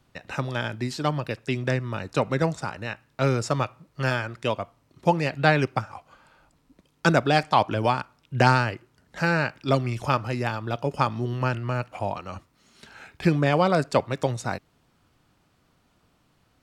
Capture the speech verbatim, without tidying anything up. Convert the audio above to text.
เนี่ยทำงานดิจิทัลมาร์เก็ตติ้งได้ไหมจบไม่ต้องสายเนี่ยเออสมัครงานเกี่ยวกับพวกเนี้ยได้หรือเปล่าอันดับแรกตอบเลยว่าได้ถ้าเรามีความพยายามแล้วก็ความมุ่งมั่นมากพอเนาะถึงแม้ว่าเราจบไม่ตรงสาย